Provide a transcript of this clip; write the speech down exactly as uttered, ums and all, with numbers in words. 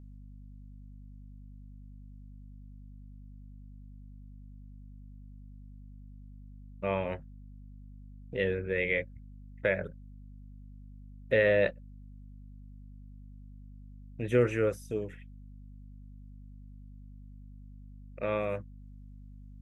اه، يا مزاجك فعلا. آه جورج وسوف. اه